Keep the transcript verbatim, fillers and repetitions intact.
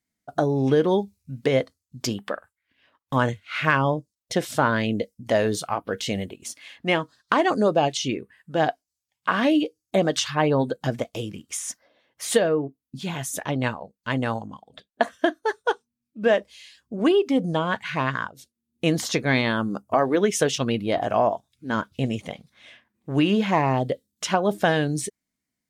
a little bit deeper on how to find those opportunities. Now, I don't know about you, but I am a child of the eighties. So yes, I know, I know I'm old, but we did not have Instagram or really social media at all, not anything. We had telephones